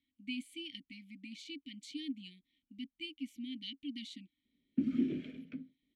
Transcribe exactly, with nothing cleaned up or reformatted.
ਦੇਸੀ ਅਤੇ ਵਿਦੇਸ਼ੀ ਪੰਛੀਆਂ ਦੀਆਂ ਬੱਤੀ ਕਿਸਮਾਂ ਦਾ ਪ੍ਰਦਰਸ਼ਨ